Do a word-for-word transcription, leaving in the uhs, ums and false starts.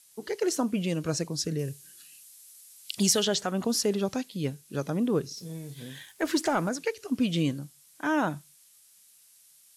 O que é que eles estão pedindo para ser conselheira? Isso eu já estava em conselho de autarquia. Já estava em dois. Uhum. Eu fiz, tá, mas o que é que estão pedindo? Ah,